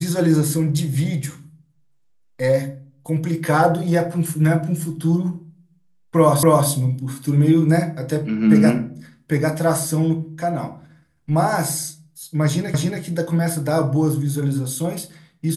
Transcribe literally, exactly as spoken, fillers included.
visualização de vídeo é complicado e é para um, né, para um futuro próximo, um futuro meio, né, até pegar, Uhum. pegar tração no canal. Mas imagina, imagina que dá- começa a dar boas visualizações, isso